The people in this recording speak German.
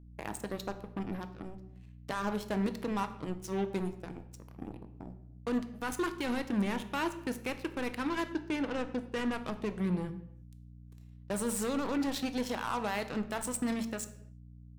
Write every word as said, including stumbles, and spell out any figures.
der erste, der stattgefunden hat. Und da habe ich dann mitgemacht und so bin ich dann zur Comedy gekommen. Und was macht dir heute mehr Spaß, für Sketche vor der Kamera zu stehen oder für Stand-up auf der Bühne? Das ist so eine unterschiedliche Arbeit und das ist nämlich das